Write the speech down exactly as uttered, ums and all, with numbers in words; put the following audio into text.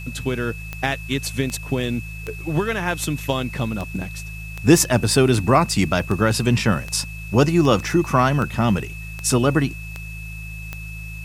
on Twitter at It's Vince Quinn. We're going to have some fun coming up next. This episode is brought to you by Progressive Insurance. Whether you love true crime or comedy, celebrity...